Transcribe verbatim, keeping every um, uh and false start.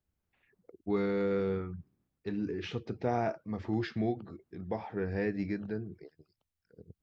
و ال- الشط بتاعها ما فيهوش موج، البحر هادي جدا.